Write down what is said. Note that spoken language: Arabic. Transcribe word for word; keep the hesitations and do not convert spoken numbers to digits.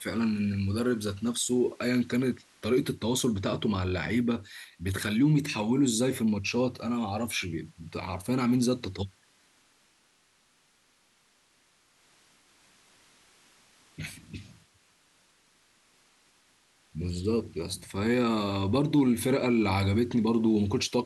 فعلا ان المدرب ذات نفسه ايا كانت طريقه التواصل بتاعته مع اللعيبه بتخليهم يتحولوا ازاي في الماتشات. انا ما اعرفش بي- عارفين عاملين زي التطور. بالظبط يا اسطى. فهي برضو الفرقه اللي عجبتني برضو وما كنتش